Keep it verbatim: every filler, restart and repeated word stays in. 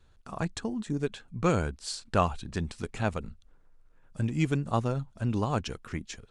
I told you that birds darted into the cavern, and even other and larger creatures.